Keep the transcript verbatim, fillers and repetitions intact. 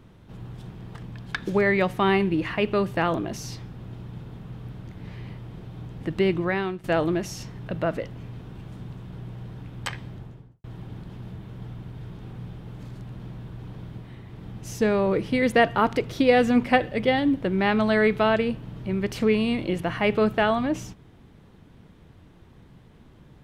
where you'll find the hypothalamus, the big round thalamus above it. So here's that optic chiasm cut again. The mammillary body in between is the hypothalamus.